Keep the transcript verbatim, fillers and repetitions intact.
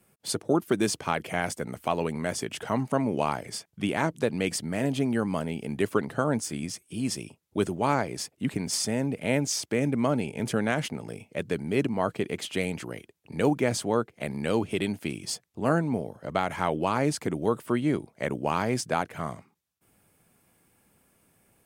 Support for this podcast and the following message come from Wise, the app that makes managing your money in different currencies easy. With Wise, you can send and spend money internationally at the mid-market exchange rate. No guesswork and no hidden fees. Learn more about how Wise could work for you at wise dot com.